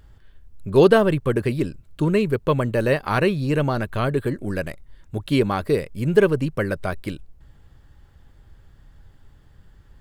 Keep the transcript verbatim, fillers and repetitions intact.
கோதாவரிப் படுகையில் துணை வெப்பமண்டல அரை ஈரமான காடுகள் உள்ளன, முக்கியமாக இந்திரவதி பள்ளத்தாக்கில்.